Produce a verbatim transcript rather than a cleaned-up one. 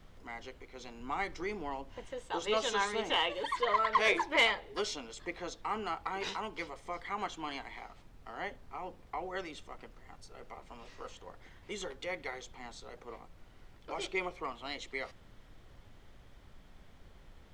magic, because in my dream world, it's his Salvation no Army tag is still on hey, his pants. Listen, it's because I'm not. I, I don't give a fuck how much money I have. All right, I'll I'll wear these fucking pants that I bought from the thrift store. These are dead guys' pants that I put on. Watch okay. Game of Thrones on H B O.